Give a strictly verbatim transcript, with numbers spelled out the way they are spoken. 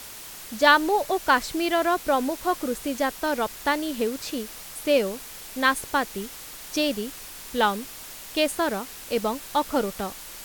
ଜାମ୍ମୁ ଓ କାଶ୍ମୀରର ପ୍ରମୁଖ କୃଷିଜାତ ରପ୍ତାନୀ ହେଉଛି ସେଓ, ନାସ୍ପାତି, ଚେରି, ପ୍ଲମ୍, କେଶର ଏବଂ ଅଖରୋଟ ।